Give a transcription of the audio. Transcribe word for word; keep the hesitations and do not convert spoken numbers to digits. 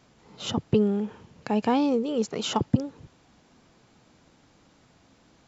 shopping gai gai I think is like shopping